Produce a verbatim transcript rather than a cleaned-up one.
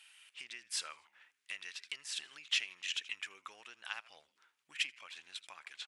He did so, and it instantly changed into a golden apple, which he put in his pocket.